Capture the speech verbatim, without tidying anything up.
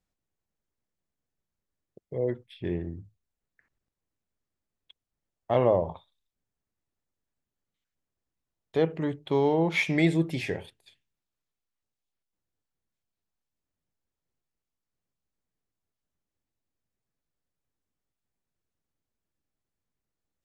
Ok. Alors, t'es plutôt chemise ou t-shirt?